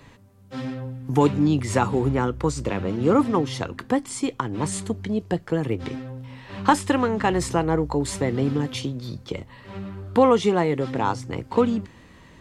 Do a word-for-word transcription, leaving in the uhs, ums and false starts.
Vodník zahuhňal pozdravení, rovnou šel k peci a na stupni pekl ryby. Hastrmanka nesla na rukou své nejmladší dítě. Položila je do prázdné kolíby